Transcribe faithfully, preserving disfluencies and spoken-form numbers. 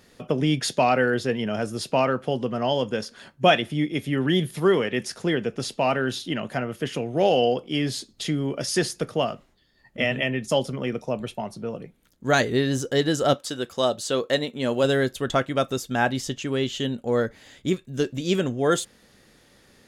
the league spotters and, you know, has the spotter pulled them and all of this. But if you if you read through it, it's clear that the spotter's, you know, kind of official role is to assist the club. And mm-hmm. and it's ultimately the club responsibility. Right. It is it is up to the club. So, and it, you know, whether it's we're talking about this Maddie situation or even the, the even worse